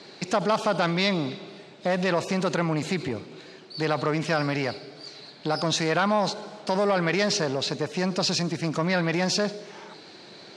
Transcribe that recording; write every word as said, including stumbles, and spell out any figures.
Esta plaza también es de los ciento tres municipios de la provincia de Almería. La consideramos todos los almerienses, los setecientos sesenta y cinco mil almerienses,